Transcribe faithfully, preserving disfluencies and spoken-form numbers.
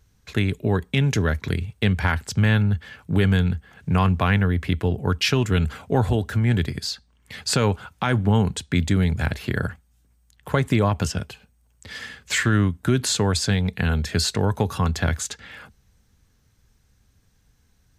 or indirectly impacts men, women, non-binary people, or children, or whole communities. So I won't be doing that here. Quite the opposite. Through good sourcing and historical context,